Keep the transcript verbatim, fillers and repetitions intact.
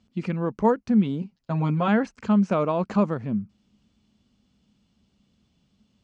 You can report to me, and when Meyerth comes out, I'll cover him.